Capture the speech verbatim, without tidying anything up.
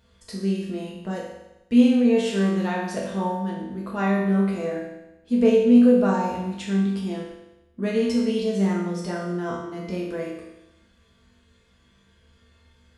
to leave me, but being reassured that I was at home and required no care, he bade me goodbye and returned to camp, ready to lead his animals down the mountain at daybreak.